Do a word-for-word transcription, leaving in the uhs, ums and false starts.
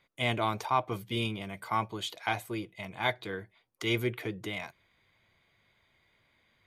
And on top of being an accomplished athlete and actor, David could dance.